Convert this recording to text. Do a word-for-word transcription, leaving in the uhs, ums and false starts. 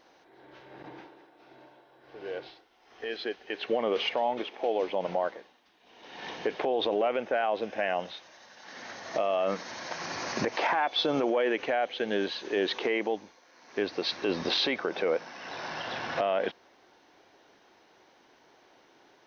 to this is it, it's one of the strongest pullers on the market. It pulls eleven thousand pounds. Uh, the capstan, the way the capstan is, is cabled is the, is the secret to it. Uh, it's